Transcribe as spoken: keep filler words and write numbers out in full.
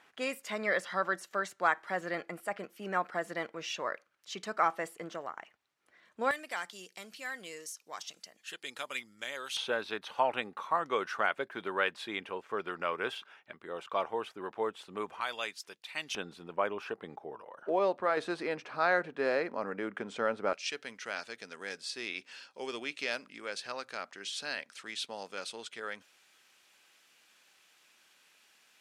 Gay's tenure as Harvard's first black president and second female president was short. She took office in July. Lauren Magaki, N P R News, Washington. Shipping company Maersk says it's halting cargo traffic through the Red Sea until further notice. N P R's Scott Horsley reports the move highlights the tensions in the vital shipping corridor. Oil prices inched higher today on renewed concerns about shipping traffic in the Red Sea. Over the weekend, U S helicopters sank three small vessels carrying